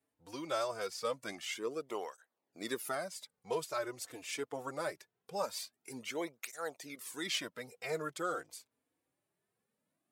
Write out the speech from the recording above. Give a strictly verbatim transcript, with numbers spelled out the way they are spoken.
Blue Nile has something she'll adore. Need it fast? Most items can ship overnight. Plus, enjoy guaranteed free shipping and returns.